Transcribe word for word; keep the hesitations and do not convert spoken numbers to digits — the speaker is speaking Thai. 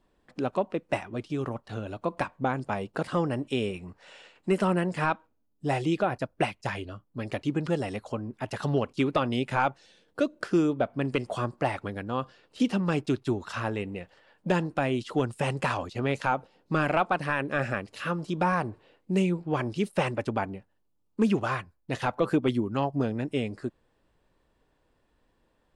แล้วก็ไปแปะไว้ที่รถเธอแล้วก็กลับบ้านไปก็เท่านั้นเองในตอนนั้นครับแลลี่ก็อาจจะแปลกใจเนาะเหมือนกับที่เพื่อนๆหลายๆคนอาจจะขมวดคิ้วตอนนี้ครับก็คือแบบมันเป็นความแปลกเหมือนกันเนาะที่ทำไมจู่ๆคาร์เลนเนี่ยดันไปชวนแฟนเก่าใช่ไหมครับมารับประทานอาหารค่ำที่บ้านในวันที่แฟนปัจจุบันเนี่ยไม่อยู่บ้านนะครับก็คือไปอยู่นอกเมืองนั่นเองคือ